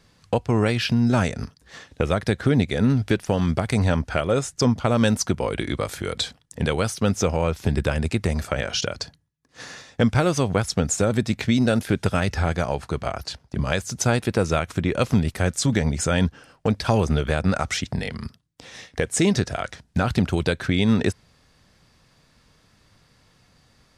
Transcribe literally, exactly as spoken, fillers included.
Operation Lion. Der Sarg der Königin wird vom Buckingham Palace zum Parlamentsgebäude überführt. In der Westminster Hall findet eine Gedenkfeier statt. Im Palace of Westminster wird die Queen dann für drei Tage aufgebahrt. Die meiste Zeit wird der Sarg für die Öffentlichkeit zugänglich sein und Tausende werden Abschied nehmen. Der zehnte Tag nach dem Tod der Queen ist